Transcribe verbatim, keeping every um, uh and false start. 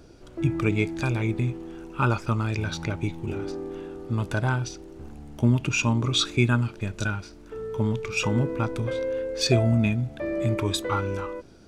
y proyecta el aire a la zona de las clavículas. Notarás cómo tus hombros giran hacia atrás, cómo tus omóplatos se unen en tu espalda.